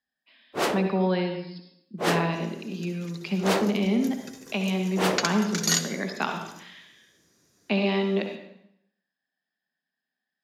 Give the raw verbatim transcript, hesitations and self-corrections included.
My goal is that you can listen in and maybe find something for yourself. And